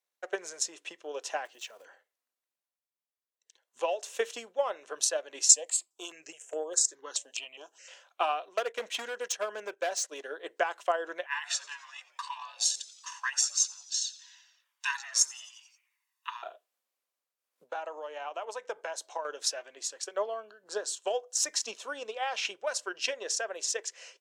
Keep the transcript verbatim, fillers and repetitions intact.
weapons and see if people will attack each other. Vault fifty-one from seventy-six in the forest in West Virginia. Uh, let a computer determine the best leader. It backfired and accidentally caused crises. That is the uh, Battle Royale. That was like the best part of seventy-six. It no longer exists. Vault sixty-three in the ash heap, West Virginia, seventy-six.